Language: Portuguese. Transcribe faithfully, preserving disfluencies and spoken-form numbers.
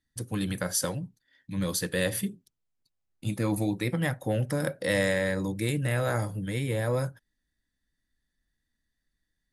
com limitação no meu C P F. Então eu voltei para minha conta, é, loguei nela, arrumei ela.